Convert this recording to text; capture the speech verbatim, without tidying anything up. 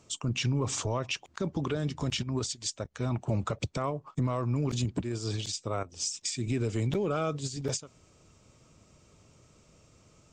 continua forte, Campo Grande continua se destacando como capital e maior número de empresas registradas. Em seguida vem Dourados e dessa